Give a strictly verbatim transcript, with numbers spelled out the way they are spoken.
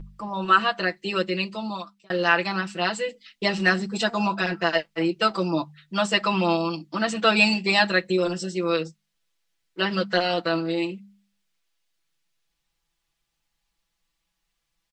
como más atractivo, tienen como que alargan las frases y al final se escucha como cantadito, como, no sé, como un, un acento bien, bien atractivo, no sé si vos lo has notado también.